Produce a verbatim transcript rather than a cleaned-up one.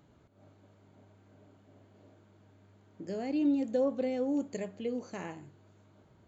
говори мне доброе утро плюха